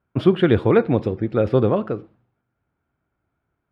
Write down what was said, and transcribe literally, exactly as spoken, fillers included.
סוג של יכולת מוצרתית לעשות דבר כזה.